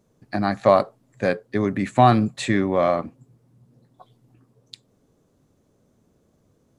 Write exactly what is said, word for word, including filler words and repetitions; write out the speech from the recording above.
and I thought that it would be fun to uh,